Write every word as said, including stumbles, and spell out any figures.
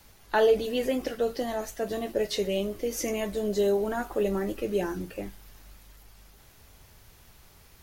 Alle divise introdotte nella stagione precedente se ne aggiunge una con le maniche bianche.